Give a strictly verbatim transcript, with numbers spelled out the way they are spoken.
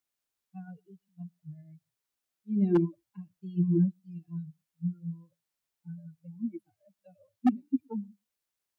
how each of us are, you know, at the mercy of who our families are. So, you know,